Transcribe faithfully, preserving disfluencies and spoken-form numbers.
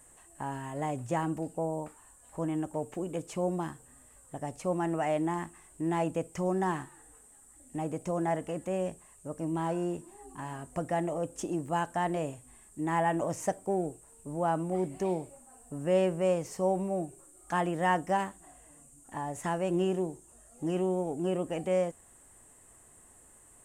A la jambu ko konen ko puide coma laka coman waena naide tona naide tona rekete woke mai a pagano oci iwakane nalan oseku wamudu wewe somu kaliraga a sawe ngiru ngiru ngiru kede